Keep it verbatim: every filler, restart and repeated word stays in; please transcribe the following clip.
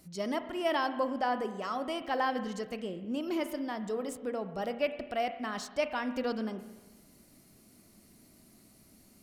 ಜನಪ್ರಿಯರಾಗ್ಬಹುದಾದ ಯಾವ್ದೇ ಕಲಾವಿದ್ರ ಜೊತೆಗೆ ನಿಮ್ ಹೆಸ್ರನ್ನ ಜೋಡಿಸ್ಬಿಡೋ ಬರಗೆಟ್ಟ್ ಪ್ರಯತ್ನ ಅಷ್ಟೇ ಕಾಣ್ತಿರೋದು ನಂಗೆ.